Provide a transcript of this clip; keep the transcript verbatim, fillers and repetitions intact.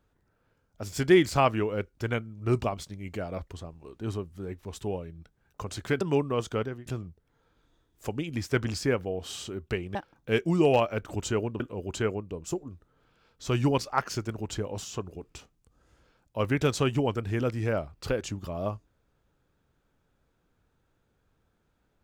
Altså til dels har vi jo, at den her nedbremsning ikke er der på samme måde. Det er jo så, ved jeg ikke, hvor stor en konsekvens måden også gør det, at vi kan formentlig stabilisere vores øh, bane. Ja. Øh, Udover at rotere rundt om, og rotere rundt om solen, så jordens akse, den roterer også sådan rundt. Og i virkeligheden så er jorden, den hælder de her treogtyve grader